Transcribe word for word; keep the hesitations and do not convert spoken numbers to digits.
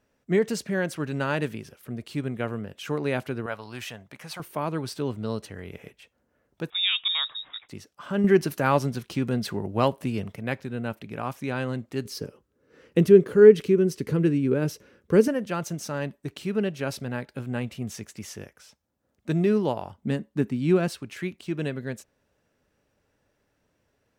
Mirta's parents were denied a visa from the Cuban government shortly after the revolution because her father was still of military age. But these hundreds of thousands of Cubans who were wealthy and connected enough to get off the island did so. And to encourage Cubans to come to the U S, President Johnson signed the Cuban Adjustment Act of nineteen sixty-six. The new law meant that the U S would treat Cuban immigrants